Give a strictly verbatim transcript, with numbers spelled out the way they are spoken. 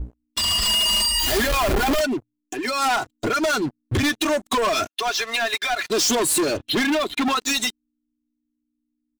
Алло, Роман! Алло, Роман! Бери трубку! Тоже мне олигарх нашелся! Жириновскому ответить!